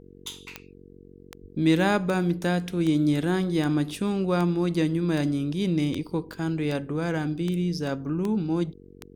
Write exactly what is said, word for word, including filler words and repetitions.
Miraba mitatu yenye rangi ya machungwa moja nyuma ya nyingine iko kando ya duara mbili za blue moja